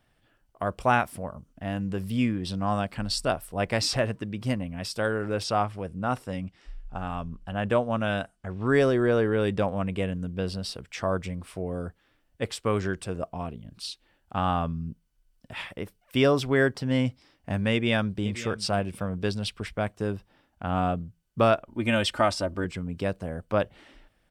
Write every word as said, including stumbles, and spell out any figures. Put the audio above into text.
our platform and the views and all that kind of stuff. Like I said at the beginning, I started this off with nothing. Um, and I don't want to, I really, really, really don't want to get in the business of charging for exposure to the audience. Um, it feels weird to me, and maybe I'm being maybe short-sighted I'm... from a business perspective. Uh, but we can always cross that bridge when we get there. But